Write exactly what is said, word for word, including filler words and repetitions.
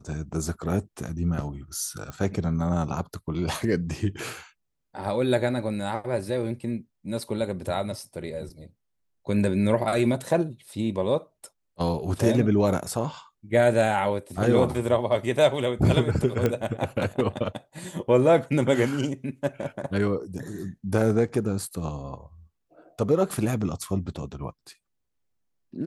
ده, ده ذكريات قديمة قوي، بس فاكر ان انا لعبت كل الحاجات دي. هقول لك انا كنا نلعبها ازاي، ويمكن الناس كلها كانت بتلعب نفس الطريقه يا زميلي. كنا بنروح اي مدخل فيه بلاط. اه، وتقلب فاهم. الورق صح. جدع، وت- اللي هو ايوه. تضربها كده ولو اتقلبت تاخدها. ايوه. والله كنا مجانين. ايوه، ده ده, ده كده يا اسطى. طب ايه رايك في لعب الاطفال بتوع دلوقتي؟